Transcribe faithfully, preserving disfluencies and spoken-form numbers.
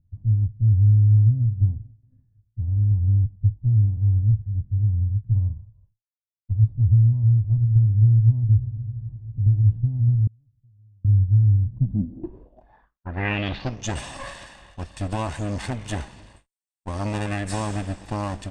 فيه المواعيد لعله يتقون أو يحدث لهم ذكرى. وأصلح الله الأرض لعباده بإرسال إنزال الكتب وبيان الحجة واتضاح المحجة وأمر العباد بالطاعة